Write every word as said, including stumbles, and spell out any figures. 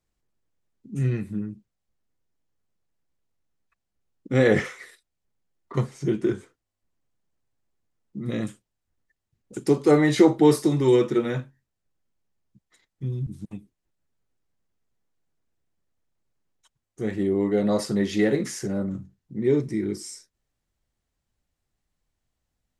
Uhum. É, com certeza. Né? É totalmente oposto um do outro, né? Uhum. Do Ryuga, nossa, o Neji era insano. Meu Deus.